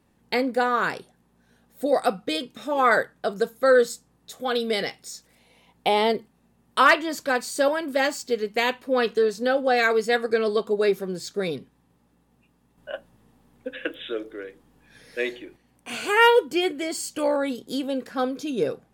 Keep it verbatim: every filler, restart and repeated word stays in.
and Guy for a big part of the first twenty minutes. And I just got so invested at that point, there's no way I was ever going to look away from the screen. That's so great. Thank you. How did this story even come to you?